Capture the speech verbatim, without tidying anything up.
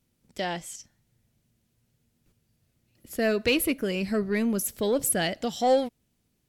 Dust. So basically, her room was full of soot. The whole